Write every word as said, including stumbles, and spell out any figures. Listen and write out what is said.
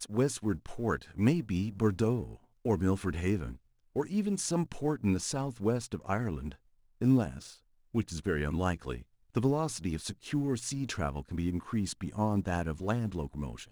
westward port may be Bordeaux or Milford Haven, or even some port in the southwest of Ireland, unless, which is very unlikely, the velocity of secure sea travel can be increased beyond that of land locomotion.